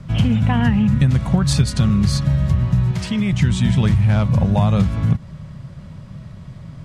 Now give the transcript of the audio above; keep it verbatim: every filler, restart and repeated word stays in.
She's dying. In the court systems, teenagers usually have a lot of